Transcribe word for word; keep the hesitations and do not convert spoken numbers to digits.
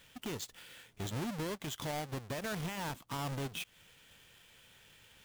His new book is called The Better Half on the